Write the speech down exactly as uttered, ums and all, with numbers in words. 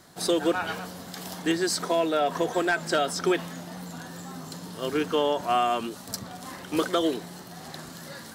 So good. This is called uh, coconut uh, squid. Or we call um, mực đông.